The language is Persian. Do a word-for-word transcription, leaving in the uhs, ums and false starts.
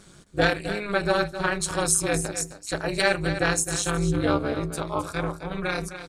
در این مداد پنج خاصیت است که اگر به دستشان بیاوری تا آخر عمرت